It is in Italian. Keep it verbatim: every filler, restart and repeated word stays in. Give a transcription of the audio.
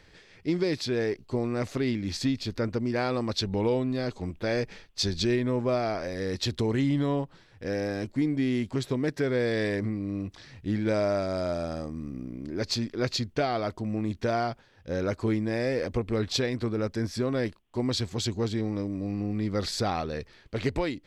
Invece con Frilli sì, c'è tanta Milano, ma c'è Bologna con te, c'è Genova, eh, c'è Torino, eh, quindi questo mettere mh, il, la, la città, la comunità, eh, la Coinè è proprio al centro dell'attenzione, come se fosse quasi un, un universale, perché poi